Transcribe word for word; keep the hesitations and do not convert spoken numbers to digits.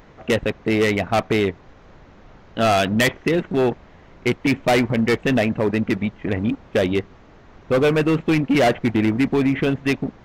कह सकते हैं यहाँ पे नेट सेल्स वो एट्टी फाइव हंड्रेड से नाइन थाउजेंड के बीच रहनी चाहिए। तो अगर मैं दोस्तों इनकी आज की डिलीवरी पोजीशंस देखूं